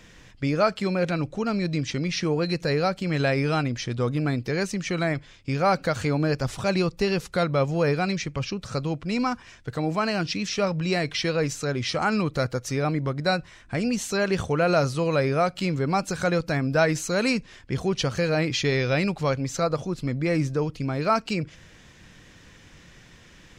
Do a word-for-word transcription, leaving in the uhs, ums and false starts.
בעיראק היא אומרת לנו, כולם יודעים שמי שהורג את העיראקים אלה האיראנים שדואגים לאינטרסים שלהם. עיראק, כך היא אומרת, הפכה להיות טרף קל בעבור האיראנים שפשוט חדרו פנימה, וכמובן איראן שאי אפשר בלי ההקשר הישראלי. שאלנו אותה, את הצעירה מבגדד, האם ישראל יכולה לעזור לעיראקים ומה צריכה להיות העמדה הישראלית, בייחוד שאחרי שראינו כבר את משרד החוץ מביע הזדהות עם העיראקים.